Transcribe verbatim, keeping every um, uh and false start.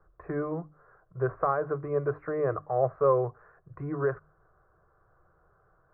to the size of the industry and also de-risk